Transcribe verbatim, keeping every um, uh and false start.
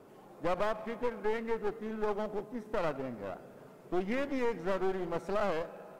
जब आप टिकट देंगे तो तीन लोगों को किस तरह देंगे? तो ये भी एक जरूरी मसला है